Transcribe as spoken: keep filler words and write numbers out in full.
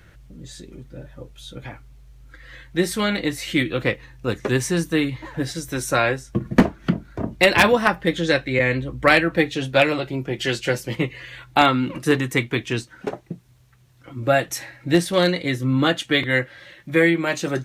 Let me see if that helps. Okay. This one is huge. Okay, look, this is the this is the size. And I will have pictures at the end. Brighter pictures, better looking pictures, trust me. Um, so I did take pictures. But this one is much bigger. Very much of a